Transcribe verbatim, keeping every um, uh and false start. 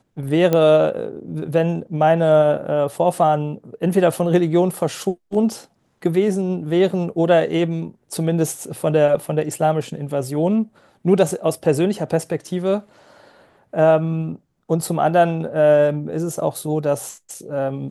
wäre, wenn meine äh, Vorfahren entweder von Religion verschont gewesen wären oder eben zumindest von der, von der islamischen Invasion. Nur das aus persönlicher Perspektive. Ähm, und zum anderen ähm, ist es auch so, dass ähm,